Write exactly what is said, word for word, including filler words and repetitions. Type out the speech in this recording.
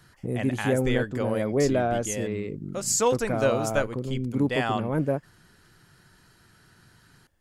Eh, and as they are going abuelas, to begin eh, assaulting those that would keep them down,